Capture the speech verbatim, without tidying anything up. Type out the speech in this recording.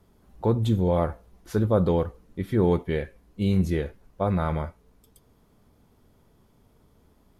Кот-д'Ивуар, Сальвадор, Эфиопия, Индия, Панама.